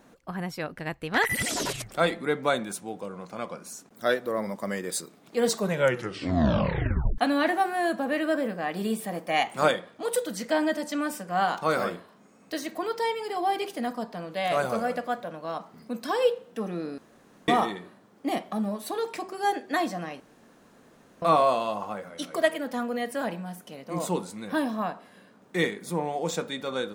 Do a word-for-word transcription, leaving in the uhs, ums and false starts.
お話を伺っています。はい、グレープバインです。ボーカルの田中です。はい、ドラムの亀井です。よろしくお願いいたします。あのアルバムバベルバベルがリリースされて、はい、もうちょっと時間が経ちますが、はいはい、私このタイミングでお会いできてなかったので、はいはいはい、伺いたかったのが、タイトルは、えーね、あのその曲がないじゃない。ああ、はいはいはい、いっこだけの単語のやつはありますけれど、そうですね、はいはい、ええ、そのおっしゃっていただいた